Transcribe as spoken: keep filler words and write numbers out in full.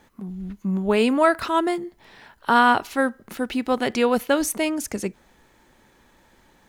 way more common uh, for, for people that deal with those things, because